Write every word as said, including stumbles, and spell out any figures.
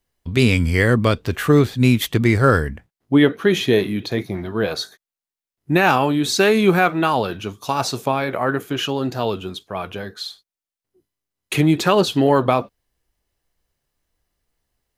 being here, but the truth needs to be heard. We appreciate you taking the risk. Now, you say you have knowledge of classified artificial intelligence projects. Can you tell us more about